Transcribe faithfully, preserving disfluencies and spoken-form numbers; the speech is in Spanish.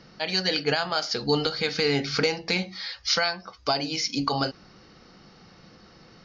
Secretario del Grama, segundo jefe del frente, Frank Paris y comandante